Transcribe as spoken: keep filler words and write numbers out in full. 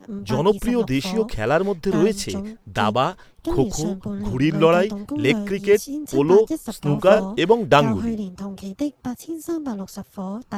জনপ্রিয় দেশীয় খেলার মধ্যে রয়েছে দাবা, খো-খো, ঘুড়ির লড়াই, লেগ ক্রিকেট, পোলো, স্নুকার এবং ডাংগুলি।